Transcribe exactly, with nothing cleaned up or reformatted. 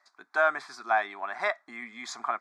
The dermis is the layer you want to hit. You use some kind of